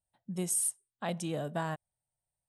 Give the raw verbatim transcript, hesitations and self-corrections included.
this idea that